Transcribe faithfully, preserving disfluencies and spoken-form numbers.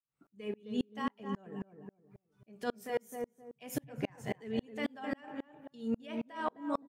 debilita el dólar. Entonces, eso es lo que hace, debilita el dólar, inyecta un montón